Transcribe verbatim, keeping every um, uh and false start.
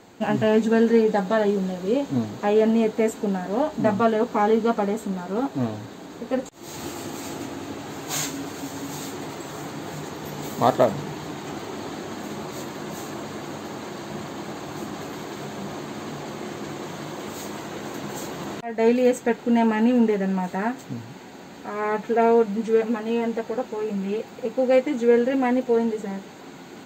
అంటే జ్యువెలరీ డబ్బాలు అవి ఉన్నవి అవన్నీ ఎత్తేసుకున్నారు. డబ్బాలు ఖాళీగా పడేస్తున్నారు. ఇక్కడ మాట్లాడు డైలీ వేసి పెట్టుకునే మనీ ఉండేదన్నమాట. అట్లా మనీ అంతా కూడా పోయింది. ఎక్కువగా అయితే జ్యువెలరీ మనీ పోయింది సార్.